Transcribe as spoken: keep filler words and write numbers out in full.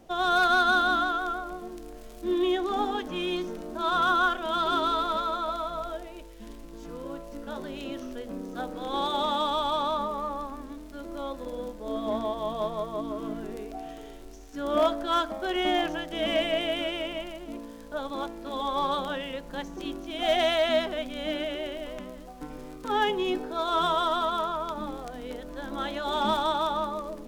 Мелодії старой чуть колышется бант голубой. Все как прежде, вот только сидеет, паникает моя